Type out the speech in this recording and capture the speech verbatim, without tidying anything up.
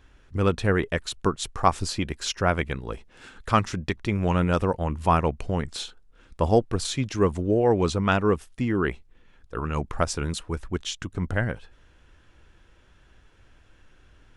Military experts prophesied extravagantly, contradicting one another on vital points. The whole procedure of war was a matter of theory. There were no precedents with which to compare it.